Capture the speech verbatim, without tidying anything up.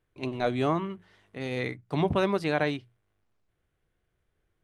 En avión, eh, ¿cómo podemos llegar ahí?